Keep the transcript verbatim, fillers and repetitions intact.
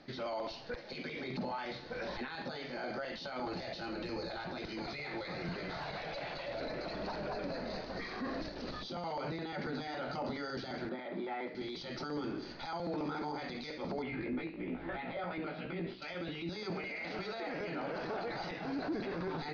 results. He beat me twice, and I think uh, Greg Sutherland had something to do with it. I think he was in with it. So then after that, a couple years after that, he asked me, he said, Truman, how old am I going to have to get before you can meet me? And hell, he must have been seventy then when he asked me that, you know.